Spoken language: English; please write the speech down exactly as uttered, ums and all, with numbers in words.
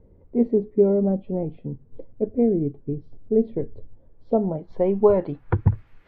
This is pure imagination, a period piece, literate, some might say wordy.